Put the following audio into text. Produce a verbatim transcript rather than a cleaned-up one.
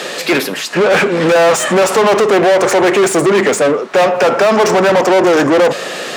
skirsim šitą. Nes, nes tuo metu tai buvo toks labai keistas dalykas. Ten, ten, ten va žmonėm atrodo, jeigu yra